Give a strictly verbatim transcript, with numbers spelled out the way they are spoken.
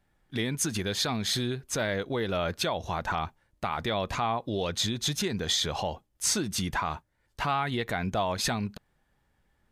连自己的上司在为了教化他，打掉他我执之剑的时候，刺激他，他也感到像